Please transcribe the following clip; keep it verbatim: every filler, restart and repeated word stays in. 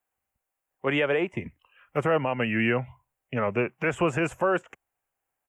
What do you have at eighteen? That's right, Mama Yu Yu. You know, th- this was his first